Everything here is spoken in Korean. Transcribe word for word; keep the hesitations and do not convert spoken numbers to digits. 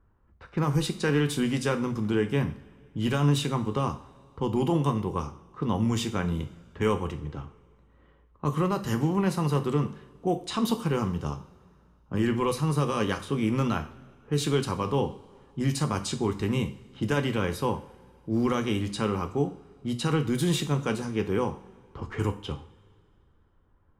특히나 회식 자리를 즐기지 않는 분들에겐 일하는 시간보다 더 노동 강도가 큰 업무 시간이 되어버립니다. 아, 그러나 대부분의 상사들은 꼭 참석하려 합니다. 아, 일부러 상사가 약속이 있는 날 회식을 잡아도 일 차 마치고 올 테니 기다리라 해서 우울하게 일 차를 하고 이 차를 늦은 시간까지 하게 되어 더 괴롭죠.